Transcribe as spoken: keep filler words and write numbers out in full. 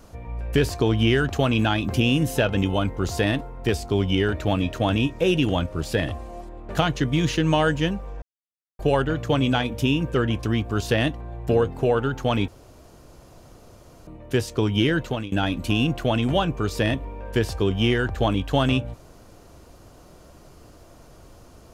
Fiscal year twenty nineteen, seventy-one percent. Fiscal year twenty twenty, eighty-one percent. Contribution margin, quarter twenty nineteen, thirty-three percent. Fourth quarter twenty Fiscal year twenty nineteen, twenty-one percent. Fiscal year twenty twenty,